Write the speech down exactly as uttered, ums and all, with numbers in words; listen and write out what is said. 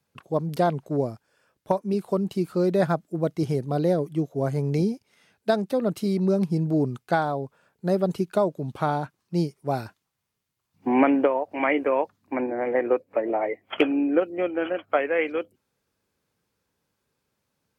ความย่านกลัวเพราะมีคนที่เคยได้รับอุบัติเหตุมาแล้วอยู่ขัวแห่งนี้ดังเจ้าหน้าที่เมืองหินบูนกล่าวในวันที่เก้ากุมภาพันธ์นี่ว่ามันดอกไม้ดอกมันอะไรรถไปหลายขึ้นรถยนต์นั้นไปได้รถ